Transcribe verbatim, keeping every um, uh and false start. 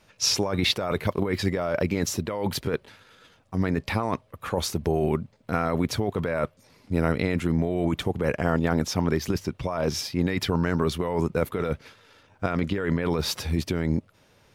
sluggish start a couple of weeks ago against the Dogs, but I mean, the talent across the board. Uh, we talk about, you know, Andrew Moore, we talk about Aaron Young and some of these listed players. You need to remember as well that they've got a um, a Gary medalist who's doing